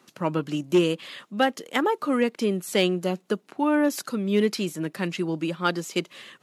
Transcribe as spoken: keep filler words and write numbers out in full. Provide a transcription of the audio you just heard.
probably there. But am I correct in saying that the poorest communities in the country will be hardest hit